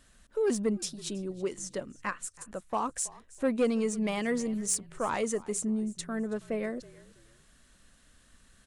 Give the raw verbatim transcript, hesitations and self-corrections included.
"Who has been teaching you wisdom?" asked the fox, forgetting his manners in his surprise at this new turn of affairs.